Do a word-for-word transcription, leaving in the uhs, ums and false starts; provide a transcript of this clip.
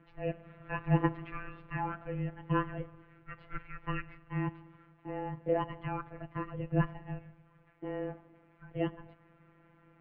It's not fatal entity is the recall of Nathaniel. It's if you think that uh, by the recall Nathaniel will voice of them, uh, enlightenment.